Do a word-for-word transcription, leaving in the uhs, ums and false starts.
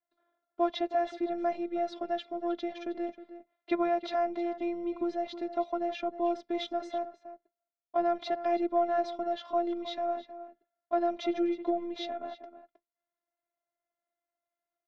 با چه تصویر مهیبی از خودش مواجه شده که باید چند دقیقه می‌گذشته تا خودش را باز بشناسد. آدم چه غریبانه از خودش خالی می‌شود. آدم چه جوری گم می‌شود.